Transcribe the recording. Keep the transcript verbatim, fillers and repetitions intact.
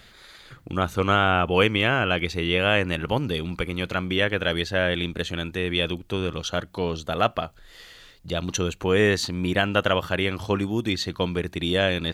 Una zona bohemia a la que se llega en el Bonde, un pequeño tranvía que atraviesa el impresionante viaducto de los Arcos da Lapa. Ya mucho después, Miranda trabajaría en Hollywood y se convertiría en